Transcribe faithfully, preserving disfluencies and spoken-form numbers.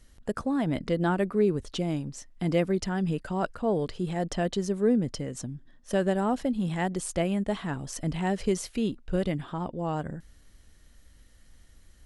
The climate did not agree with James, and every time he caught cold he had touches of rheumatism, so that often he had to stay in the house and have his feet put in hot water.